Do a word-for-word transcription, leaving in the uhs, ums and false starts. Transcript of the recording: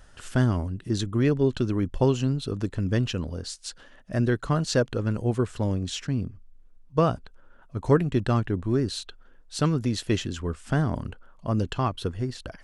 found is agreeable to the repulsions of the conventionalists and their concept of an overflowing stream. But, according to Doctor Buist, some of these fishes were found on the tops of haystacks.